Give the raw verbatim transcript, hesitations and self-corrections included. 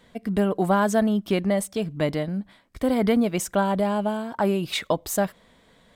byl uvázaný k jedné z těch beden, které denně vyskládává a jejichž obsah